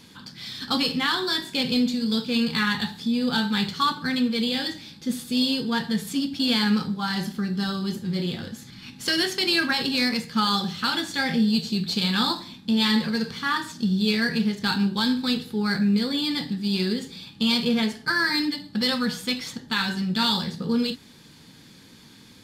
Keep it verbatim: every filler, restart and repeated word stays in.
Okay, now let's get into looking at a few of my top earning videos to see what the C P M was for those videos. So this video right here is called How to Start a YouTube Channel, and over the past year it has gotten one point four million views and it has earned a bit over six thousand dollars. But when we